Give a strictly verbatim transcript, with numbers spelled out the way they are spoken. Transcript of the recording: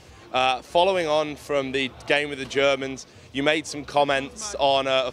Uh, following on from the game with the Germans, you made some comments on a